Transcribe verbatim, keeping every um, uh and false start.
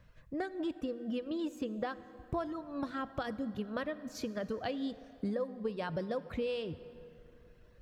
ꯅꯪꯒꯤ ꯇꯤꯝꯒꯤ ꯃꯤꯁꯤꯡꯗ ꯄꯣꯠꯂꯨꯝ ꯍꯥꯞꯄ ꯑꯗꯨꯒꯤ ꯃꯔꯝꯁꯤꯡ ꯑꯗꯨ ꯑꯩ ꯂꯧꯕ ꯌꯥꯕ ꯂꯧꯈ꯭ꯔꯦ꯫